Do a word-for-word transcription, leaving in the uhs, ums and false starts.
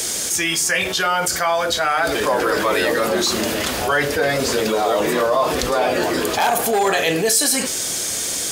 See Saint John's College High. The program, buddy. You're going to do some great things, and uh, we are all glad. Out of Florida, and this is a